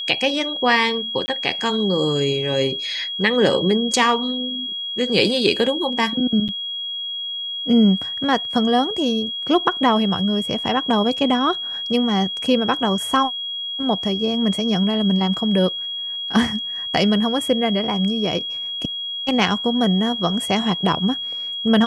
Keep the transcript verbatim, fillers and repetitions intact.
Cả cái giác quan của tất cả con người, rồi năng lượng bên trong. Biết nghĩ như vậy có đúng không ta? Ừ. Ừ, mà phần lớn thì lúc bắt đầu thì mọi người sẽ phải bắt đầu với cái đó, nhưng mà khi mà bắt đầu sau một thời gian mình sẽ nhận ra là mình làm không được. Tại mình không có sinh ra để làm như vậy, cái, cái não của mình nó vẫn sẽ hoạt động á, mình